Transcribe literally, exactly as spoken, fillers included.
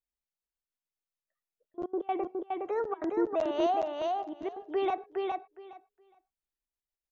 இங்கெடுத்து வந்தே இருப்பிடத்